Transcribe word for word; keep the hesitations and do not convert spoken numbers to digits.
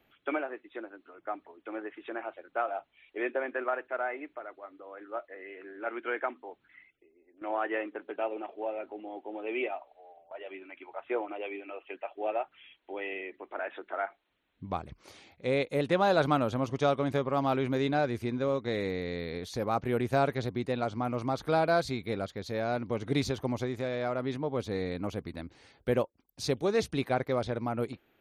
tome las decisiones dentro del campo y tome decisiones acertadas. Evidentemente el V A R estará ahí para cuando el, el árbitro de campo eh, no haya interpretado una jugada como, como debía, o haya habido una equivocación, o no haya habido una cierta jugada, pues, pues para eso estará. Vale. Eh, el tema de las manos. Hemos escuchado al comienzo del programa a Luis Medina diciendo que se va a priorizar que se piten las manos más claras y que las que sean pues grises, como se dice ahora mismo, pues eh, no se piten. Pero, ¿se puede explicar qué va a ser mano y